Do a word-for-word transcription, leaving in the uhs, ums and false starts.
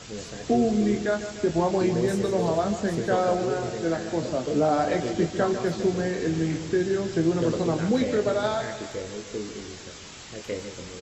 públicas, que podamos ir viendo los avances en cada una de las cosas. La ex fiscal que asume el ministerio es una persona muy preparada.